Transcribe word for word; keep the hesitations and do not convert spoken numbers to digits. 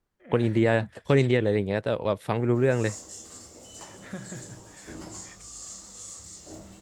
คนอินเดียคนอินเดียอะไรอย่างเงี้ยแต่แบบฟังไม่รู้เรื่องเลย